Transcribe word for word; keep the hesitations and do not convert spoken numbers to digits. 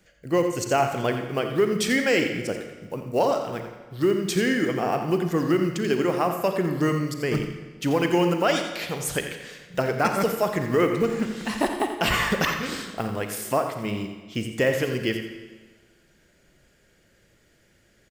I go up to the staff and I'm like, I'm like, room two, mate. He's like, what? I'm like, room two. I'm, I'm looking for room two. Like, we don't have fucking rooms, mate. Do you want to go on the mic? I was like, that, that's the fucking room. And I'm like, fuck me. He's definitely gave